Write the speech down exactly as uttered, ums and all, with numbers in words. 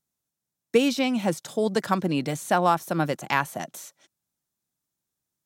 Beijing has told the company to sell off some of its assets.